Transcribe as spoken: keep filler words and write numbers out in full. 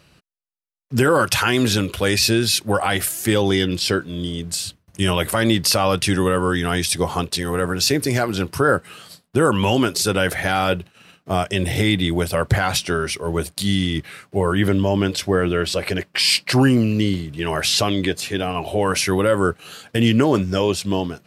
there are times and places where I fill in certain needs. You know, like if I need solitude or whatever, you know, I used to go hunting or whatever. The same thing happens in prayer. There are moments that I've had uh, in Haiti with our pastors or with Guy, or even moments where there's like an extreme need, you know, our son gets hit on a horse or whatever. And you know, in those moments,